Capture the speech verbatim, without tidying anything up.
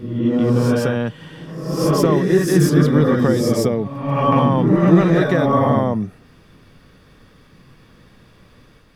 You know what I'm saying? So it's it's, it's really crazy. So um, we're gonna look at um.